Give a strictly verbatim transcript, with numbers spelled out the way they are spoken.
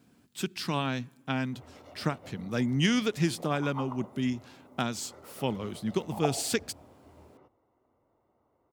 to try and trap him. They knew that his dilemma would be as follows. And you've got the verse six.